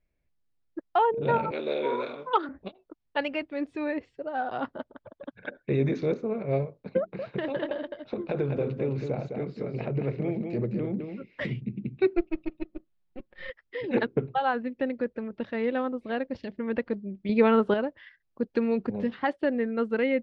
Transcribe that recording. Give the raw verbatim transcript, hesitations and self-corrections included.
اوه نو. لا لا لا. انا جيت من سويسرا. هي دي سويسرا اه. هتفضل توسع توسع لحد ما تموت يا مجنون. انا والله العظيم تاني كنت متخيله وانا صغيره، عشان الفيلم ده كنت بيجي وانا صغيره. كنت م... كنت حاسه ان النظريه